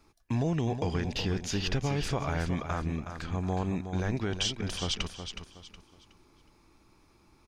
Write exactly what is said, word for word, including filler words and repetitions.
Mono orientiert sich dabei vor allem an Common Language Infrastruktur.